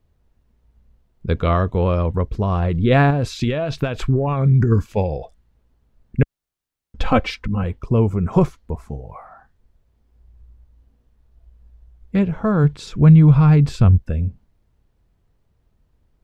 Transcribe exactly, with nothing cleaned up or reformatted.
The gargoyle replied, "Yes, yes, that's wonderful. No one touched my cloven hoof before." It hurts when you hide something.